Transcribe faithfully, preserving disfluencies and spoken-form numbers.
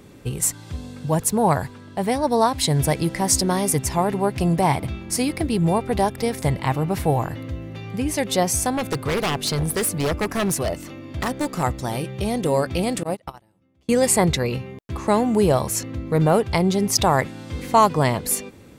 What's more, available options let you customize its hard-working bed so you can be more productive than ever before. These are just some of the great options this vehicle comes with: Apple CarPlay and or Android Auto, keyless entry, chrome wheels, remote engine start, fog lamps,